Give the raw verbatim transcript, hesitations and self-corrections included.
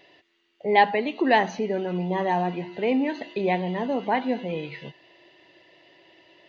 La película ha sido nominada a varios premios y ha ganado varios de ellos.